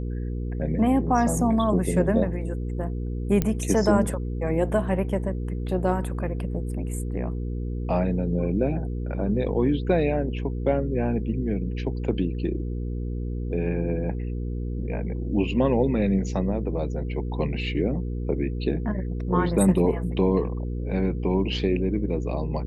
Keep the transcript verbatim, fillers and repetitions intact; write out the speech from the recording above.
Hani Ne yaparsa insan ona alışıyor değil mi vücudunda vücut bir de? Yedikçe daha kesin çok yiyor ya da hareket ettikçe daha çok hareket etmek istiyor. aynen öyle. Hani o yüzden yani çok ben yani bilmiyorum çok tabii ki eee, yani uzman olmayan insanlar da bazen çok konuşuyor tabii ki. Evet, O yüzden maalesef ne do yazık ki. doğru evet doğru şeyleri biraz almak